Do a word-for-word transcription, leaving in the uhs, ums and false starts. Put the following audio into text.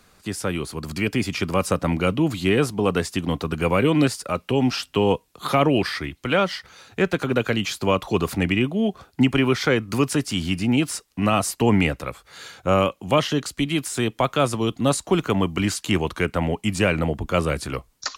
Союз. Вот в две тысячи двадцатом году в ЕС была достигнута договоренность о том, что хороший пляж – это когда количество отходов на берегу не превышает двадцать единиц на сто метров. Ваши экспедиции показывают, насколько мы близки вот к этому идеальному показателю?